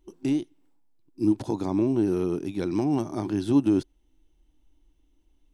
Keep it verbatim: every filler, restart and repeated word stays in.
Et nous programmons euh, également un réseau de